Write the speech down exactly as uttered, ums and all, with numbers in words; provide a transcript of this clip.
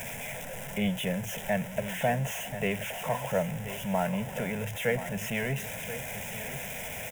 agents and advanced Dave Cockrum money to illustrate the series?